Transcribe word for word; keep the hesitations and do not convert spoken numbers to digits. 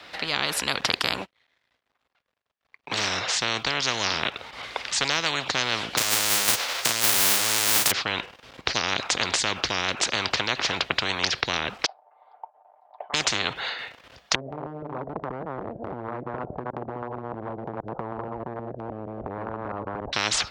F B I's note-taking. Yeah, so there's a lot. So now that we've kind of got different plots and subplots and connections between these plots, me too.